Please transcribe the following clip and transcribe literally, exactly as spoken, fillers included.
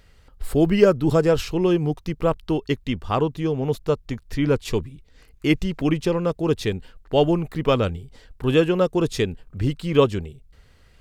Phobia দুহাজার ষোলোয় মুক্তিপ্রাপ্ত একটি ভারতীয় মনস্তাত্ত্বিক থ্রিলার ছবি। এটি পরিচালনা করেছেন পবন কৃপালানি, প্রযোজনা করেছেন ভিকি রজনী।